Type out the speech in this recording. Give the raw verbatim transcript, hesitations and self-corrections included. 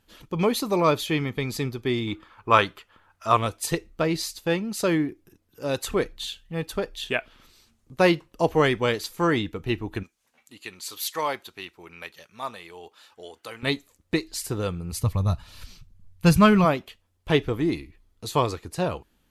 But most of the live streaming things seem to be like on a tip-based thing. So uh, Twitch, you know Twitch? Yeah. They operate where it's free, but people can you can subscribe to people and they get money or, or donate bits to them and stuff like that. There's no like pay-per-view, as far as I could tell.